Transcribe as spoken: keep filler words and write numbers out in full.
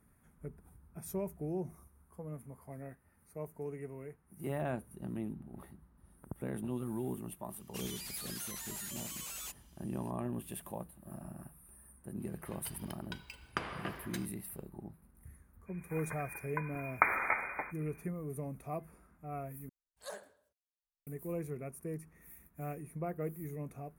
But a soft goal coming in from a corner, soft goal to give away. Yeah, I mean, players know their roles and responsibilities with defence set pieces and everything. And young Aaron was just caught, uh, didn't get across his man, and it was too easy for the goal. Come towards half time, uh, you were the team that was on top. Uh, you an equaliser at that stage. Uh, you come back out, you were on top.